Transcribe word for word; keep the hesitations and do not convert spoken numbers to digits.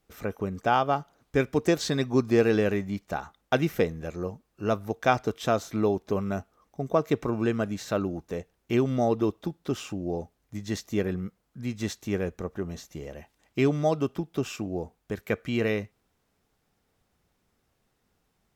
frequentava per potersene godere l'eredità. A difenderlo l'avvocato Charles Lawton, con qualche problema di salute e un modo tutto suo di gestire il, di gestire il proprio mestiere, e un modo tutto suo per capire